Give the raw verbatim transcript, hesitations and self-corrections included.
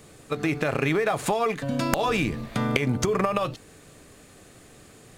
Artistas Rivera Folk, hoy en Turno Noche.